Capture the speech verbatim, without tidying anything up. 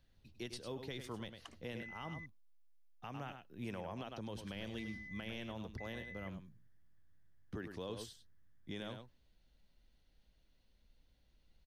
It's, it's okay, okay for me. And, and I'm, I'm not, you know, I'm not the most manly man on the planet, but I'm pretty close, you know.